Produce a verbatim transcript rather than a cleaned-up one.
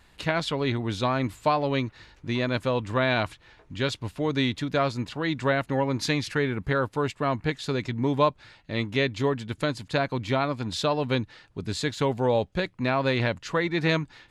Casserly, who resigned following the N F L draft. Just before the two thousand three draft, New Orleans Saints traded a pair of first-round picks so they could move up and get Georgia defensive tackle Jonathan Sullivan with the sixth overall pick. Now they have traded him.